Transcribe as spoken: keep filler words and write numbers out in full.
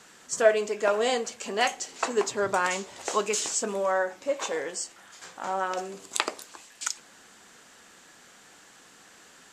starting to go in to connect to the turbine. We'll get you some more pictures. Um,